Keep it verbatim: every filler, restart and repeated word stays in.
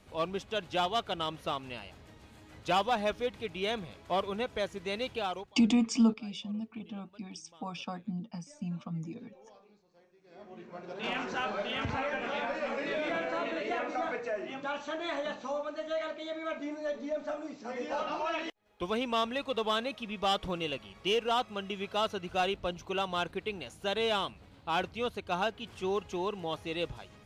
और मिस्टर जावा का नाम सामने आया। जावा हैफेड के डीएम हैं और उन्हें पैसे देने के आरोप। Due to its location, the crater appears foreshortened as seen from the Earth. DM साहब, डीएम साहब, दर्शन है सौ बंदे जाएगा कि ये भी डीएम साहब ने हिस्सा दिया। तो वहीं मामले को दबाने की भी बात होने लगी। देर रात मंडी विकास अधिकारी पंचकुला मार्केटिंग ने सरेआम आड़तियों से कहा कि चोर चोर मौसेरे भाई।